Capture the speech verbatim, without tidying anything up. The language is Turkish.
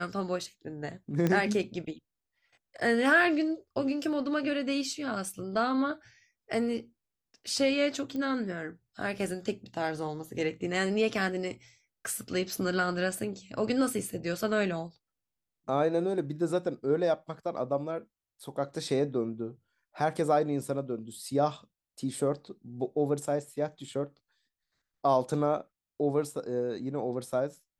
Tomboy şeklinde. Erkek gibiyim. Yani her gün o günkü moduma göre değişiyor aslında ama hani şeye çok inanmıyorum. Herkesin tek bir tarzı olması gerektiğine. Yani niye kendini kısıtlayıp sınırlandırasın ki? O gün nasıl hissediyorsan öyle ol. Aynen öyle. Bir de zaten öyle yapmaktan adamlar sokakta şeye döndü. Herkes aynı insana döndü. Siyah tişört, bu oversize siyah tişört, altına over, e, yine oversize